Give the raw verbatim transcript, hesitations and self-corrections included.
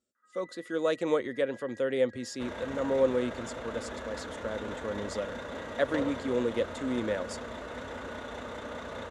Folks, if you're liking what you're getting from thirty M P C, the number one way you can support us is by subscribing to our newsletter. Every week you only get two emails.